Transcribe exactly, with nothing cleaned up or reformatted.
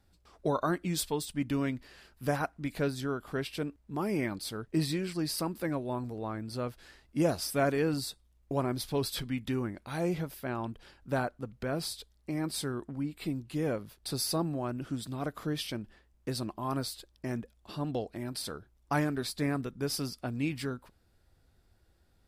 Or aren't you supposed to be doing that because you're a Christian? My answer is usually something along the lines of, yes, that is what I'm supposed to be doing. I have found that the best answer we can give to someone who's not a Christian is an honest and humble answer. I understand that this is a knee-jerk